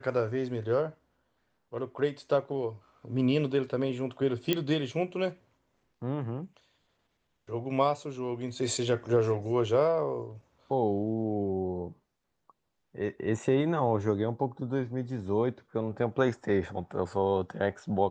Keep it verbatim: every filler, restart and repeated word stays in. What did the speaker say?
cada vez melhor. Agora o Kratos tá com o menino dele também junto com ele, o filho dele junto, né? Uhum. Jogo massa o jogo, hein? Não sei se você já, já jogou já. Ou... Pô, o... e- esse aí não, eu joguei um pouco do dois mil e dezoito, porque eu não tenho PlayStation, eu só tenho Xbox